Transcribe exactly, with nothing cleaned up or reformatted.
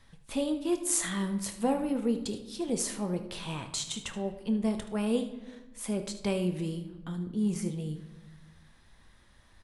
I think it sounds very ridiculous for a cat to talk in that way, said Davy uneasily.